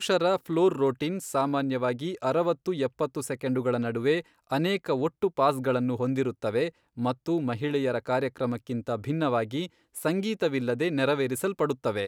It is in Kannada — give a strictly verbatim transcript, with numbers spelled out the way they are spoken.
ಪುರುಷರ ಫ್ಲೋರ್ ರೋಟಿನ್ ಸಾಮಾನ್ಯವಾಗಿ ಅರವತ್ತು ಎಪ್ಪತ್ತು ಸೆಕೆಂಡುಗಳ ನಡುವೆ ಅನೇಕ ಒಟ್ಟು ಪಾಸ್ಗಳನ್ನು ಹೊಂದಿರುತ್ತವೆ ಮತ್ತು ಮಹಿಳೆಯರ ಕಾರ್ಯಕ್ರಮಕ್ಕಿಂತ ಭಿನ್ನವಾಗಿ ಸಂಗೀತವಿಲ್ಲದೆ ನೆರವೇರಿಸಲ್ಪಡುತ್ತವೆ.